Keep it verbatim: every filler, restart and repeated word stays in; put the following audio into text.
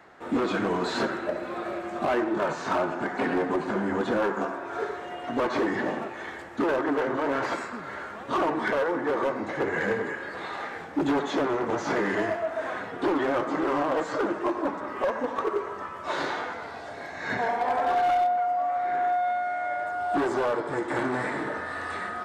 जुलूस आइंदा साल तक के लिए मुलतवी हो जाएगा। बचे तो अगले बरस हम है या गम के हैं जो चल बसे तो ये अपना वजारतें करने